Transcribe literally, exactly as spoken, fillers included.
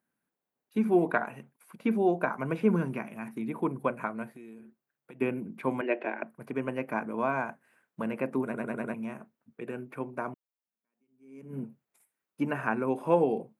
ที่ฟูกะ ที่ฟูกะมันไม่ใช่เมืองใหญ่นะ สิ่งที่คุณควรทำนะคือไปเดินชมบรรยากาศ มันจะเป็นบรรยากาศแบบว่าเหมือนในการ์ตูน อย่างเงี้ย ไปเดินชมตาม เย็น กินอาหาร โลคัล